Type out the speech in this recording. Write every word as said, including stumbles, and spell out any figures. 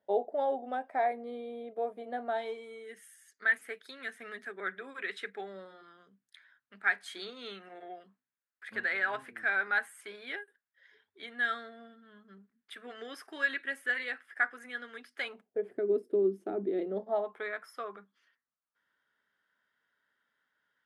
Ou com alguma carne bovina mais, mais sequinha, sem muita gordura, tipo um, um patinho, porque daí ela fica macia e não... Tipo, o músculo ele precisaria ficar cozinhando muito tempo pra ficar gostoso, sabe? Aí não rola pro yakisoba.